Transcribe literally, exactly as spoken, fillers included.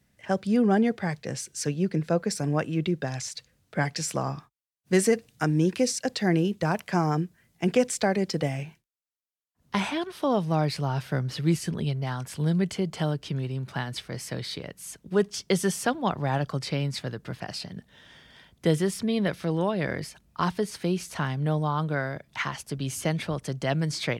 help you run your practice so you can focus on what you do best, practice law. Visit amicus attorney dot com and get started today. A handful of large law firms recently announced limited telecommuting plans for associates, which is a somewhat radical change for the profession. Does this mean that for lawyers, office face time no longer has to be central to demonstrate